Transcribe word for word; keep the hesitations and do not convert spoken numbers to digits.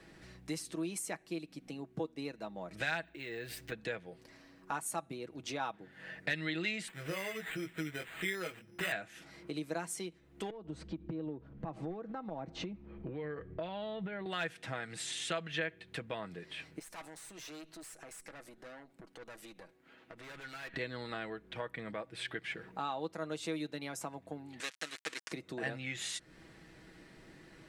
Destruísse aquele que tem o poder da morte. That is the devil. A saber, o diabo. And release those who through the fear of death. E livrasse todos que pelo pavor da morte were all their lifetimes subject to bondage. Estavam sujeitos à escravidão por toda a vida. The other night Daniel and I were talking about the scripture. Ah, outra noite eu e o Daniel estavam conversando sobre a escritura. And you